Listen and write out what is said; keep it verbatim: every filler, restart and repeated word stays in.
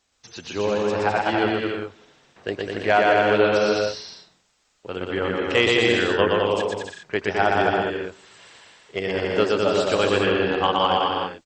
It's a joy to have you. Thank you for gathering with us, whether it be on vacation or local. It's great to have you. And those of us joining in online.